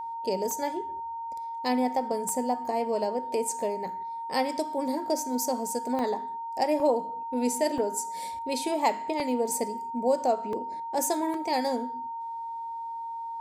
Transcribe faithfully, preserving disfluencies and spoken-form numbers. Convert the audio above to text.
केलंच नाही. आणि आता बन्सलला काय बोलावं तेच कळेना आणि तो पुन्हा कसनुसं हसत म्हणाला, अरे हो विसरलोच, wish you happy anniversary both of you, असं म्हणून त्यानं